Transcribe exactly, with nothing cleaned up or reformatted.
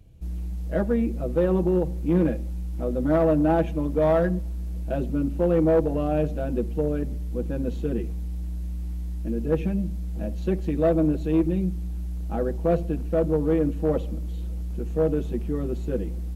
Every available unit of the Maryland National Guard has been fully mobilized and deployed within the city. In addition, at six eleven this evening, I requested federal reinforcements to further secure the city.